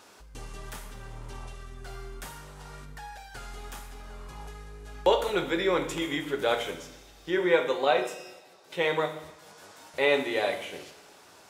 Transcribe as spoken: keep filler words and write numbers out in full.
Welcome to Video and T V Productions. Here we have the lights, camera, and the action.